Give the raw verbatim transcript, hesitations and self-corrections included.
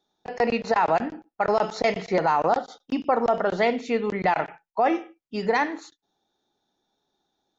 caracteritzaven per l'absència d'ales i per la presència d'un llarg coll i grans